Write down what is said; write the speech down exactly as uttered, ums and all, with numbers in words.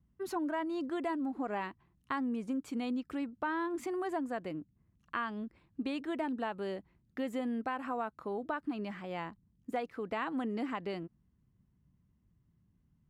ओंखाम संग्रानि गोदान महरा आं मिजिंथिनायनिख्रुइ बांसिन मोजां जादों। आं बे गोदानब्लाबो गोजोन बारहावाखौ बाख्नायनो हाया, जायखौ दा मोननो हादों।